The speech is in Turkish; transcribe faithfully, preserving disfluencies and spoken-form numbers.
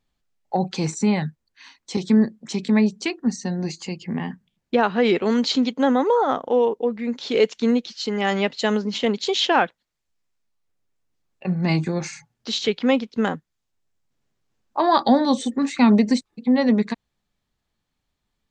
O kesin. Çekim çekime gidecek misin, dış çekime? Ya hayır, onun için gitmem ama o o günkü etkinlik için, yani yapacağımız nişan için şart. Mecbur. Diş çekime gitmem. Ama onu da tutmuşken bir dış çekimde de birkaç